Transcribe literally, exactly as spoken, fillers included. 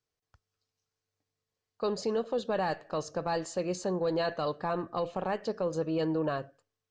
Com si no fos verat que els cavalls s'haguessen guanyat al camp el farratge que els havien donat.